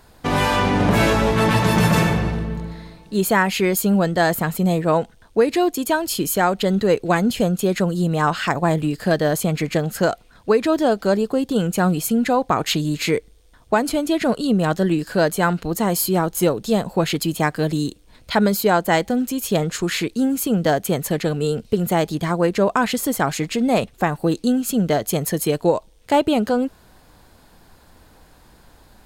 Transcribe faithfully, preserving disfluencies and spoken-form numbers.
以下是新闻的详细内容。维州即将取消针对完全接种疫苗海外旅客的限制政策，维州的隔离规定将与新州保持一致。完全接种疫苗的旅客将不再需要酒店或是居家隔离，他们需要在登机前出示阴性的检测证明，并在抵达维州二十四小时之内返回阴性的检测结果。该变更